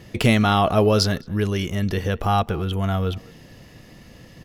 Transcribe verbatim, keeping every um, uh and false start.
it came out, I wasn't really into hip hop. It was when I was